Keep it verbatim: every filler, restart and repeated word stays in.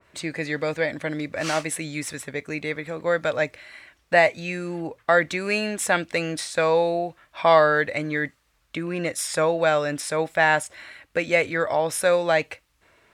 too, because you're both right in front of me, and obviously you specifically, David Kilgour, but like that you are doing something so hard and you're doing it so well and so fast, but yet you're also like